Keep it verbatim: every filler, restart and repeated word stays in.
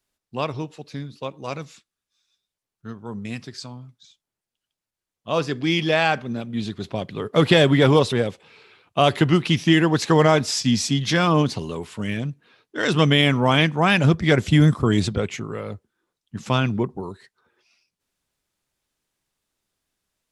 A lot of hopeful tunes, a lot, lot of romantic songs. I was a wee lad when that music was popular. Okay, we got, who else do we have? Uh, Kabuki Theater, what's going on? C C Jones, hello, Fran. There's my man, Ryan. Ryan, I hope you got a few inquiries about your uh, your fine woodwork.